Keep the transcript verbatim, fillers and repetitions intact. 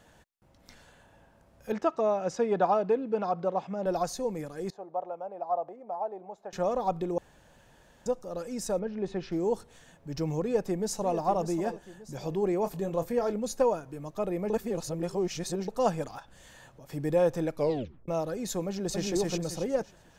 التقى السيد عادل بن عبد الرحمن العسومي رئيس البرلمان العربي معالي المستشار عبد الوهاب رئيس مجلس الشيوخ بجمهورية مصر العربية بحضور وفد رفيع المستوى بمقر مجلس القاهرة. وفي بداية اللقاء رئيس مجلس الشيوخ المصرية